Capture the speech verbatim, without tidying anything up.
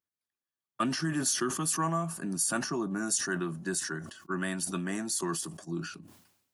Untreated surface runoff in the Central Administrative District remains the main source of pollution.